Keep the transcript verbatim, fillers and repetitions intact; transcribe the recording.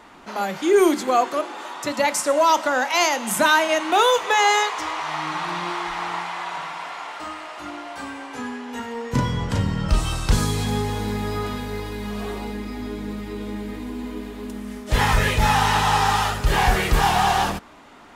A huge welcome to Dexter Walker and Zion Movement.